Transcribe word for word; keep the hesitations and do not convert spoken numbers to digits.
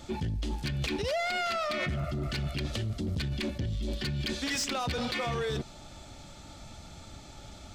Yeah! Peace, love, and courage.